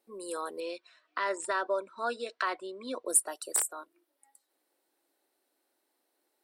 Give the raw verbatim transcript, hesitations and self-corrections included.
میانه از زبانهای قدیمی ازبکستان